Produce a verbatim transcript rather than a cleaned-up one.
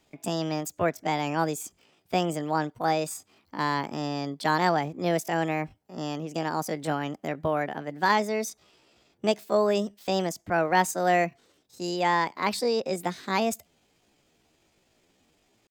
entertainment, sports betting, all these things in one place. Uh, and John Elway, newest owner, and he's going to also join their board of advisors. Mick Foley, famous pro wrestler. He uh, actually is the highest